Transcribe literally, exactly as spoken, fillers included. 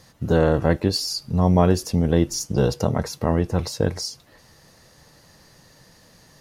The vagus normally stimulates the stomach's parietal cells.